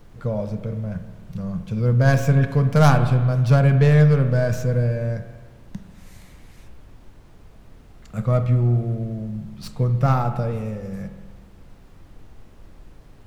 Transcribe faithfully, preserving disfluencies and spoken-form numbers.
cose per me, no? Cioè dovrebbe essere il contrario, cioè mangiare bene dovrebbe essere la cosa più scontata e